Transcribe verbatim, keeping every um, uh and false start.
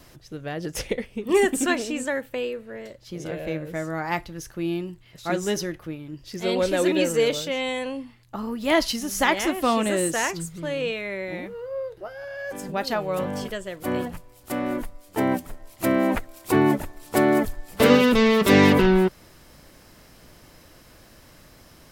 She's the vegetarian. That's why she's our favorite. She's yes. our favorite forever. Our activist queen. She's, our lizard queen. She's the and one she's that we didn't realize. She's a musician. Oh, yes. She's a saxophonist. Yeah, she's a sax mm-hmm. player. Ooh, what? Watch out, world. She does everything.